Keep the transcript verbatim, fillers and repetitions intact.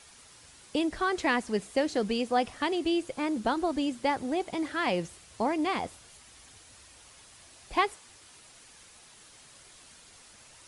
In contrast with social bees like honeybees and bumblebees that live in hives or nests. Pests